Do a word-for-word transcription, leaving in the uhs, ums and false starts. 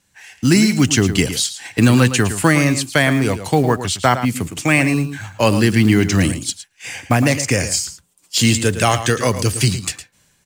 Lead with your gifts, and don't let your friends, family, or coworkers stop you from planning or living your dreams. My next guest, she's the doctor of defeat.